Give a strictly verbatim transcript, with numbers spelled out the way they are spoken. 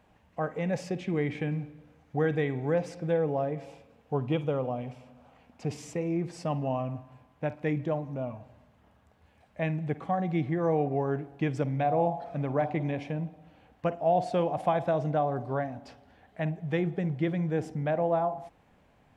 are in a situation where they risk their life or give their life to save someone that they don't know. And the Carnegie Hero Award gives a medal and the recognition, but also a five thousand dollars grant. And they've been giving this medal out